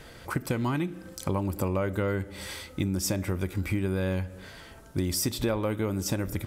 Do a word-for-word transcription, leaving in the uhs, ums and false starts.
Crypto mining, along with the logo in the center of the computer there, the Citadel logo in the center of the